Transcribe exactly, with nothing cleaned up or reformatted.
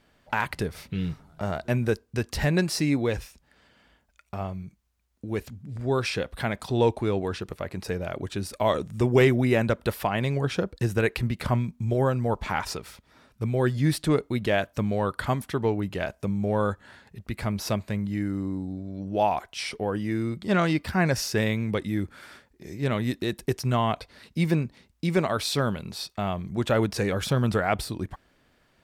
active. Mm. Uh, and the, the tendency with, um, with worship, kind of colloquial worship, if I can say that, which is our, the way we end up defining worship, is that it can become more and more passive. The more used to it we get, the more comfortable we get, the more it becomes something you watch, or you, you know, you kind of sing, but you, you know, you, it, it's not even, even our sermons, um, which I would say our sermons are absolutely